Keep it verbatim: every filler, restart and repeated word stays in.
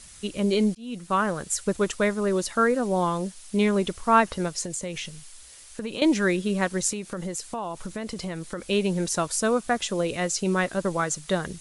and indeed violence with which Waverley was hurried along nearly deprived him of sensation, for the injury he had received from his fall prevented him from aiding himself so effectually as he might otherwise have done.